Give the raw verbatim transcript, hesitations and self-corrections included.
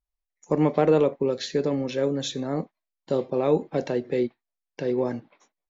Forma part de la col·lecció del Museu Nacional del Palau a Taipei, Taiwan.